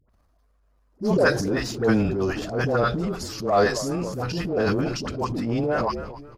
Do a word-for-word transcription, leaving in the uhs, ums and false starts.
Zusätzlich können durch alternatives Spleißen verschiedene erwünschte Proteine